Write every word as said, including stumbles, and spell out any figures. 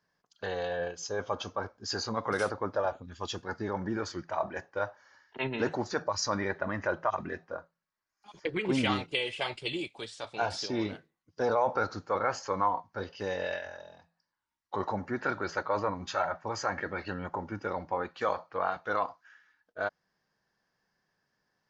Eh, se faccio part- se sono collegato col telefono e faccio partire un video sul tablet, le Mhm. cuffie passano direttamente al tablet. E quindi c'è Quindi, anche, c'è anche lì questa eh sì, funzione. però per tutto il resto no, perché col computer questa cosa non c'è, forse anche perché il mio computer è un po' vecchiotto, eh, però